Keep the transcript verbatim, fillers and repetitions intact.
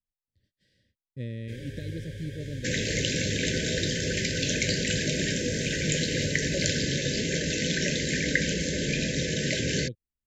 Eh, y tal vez aquí fue donde...